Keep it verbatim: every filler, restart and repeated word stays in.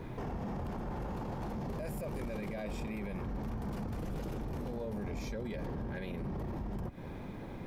That's something that a guy should even pull over to show you. I mean,